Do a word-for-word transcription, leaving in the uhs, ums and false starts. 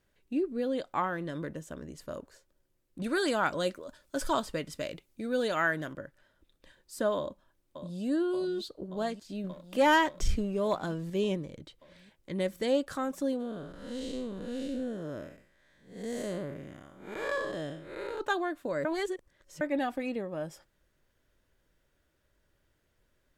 You really are a number to some of these folks. You really are. Like, let's call a spade a spade. You really are a number. So use what you got to your advantage. And if they constantly want what that work for? Is it? It's working out for either of us.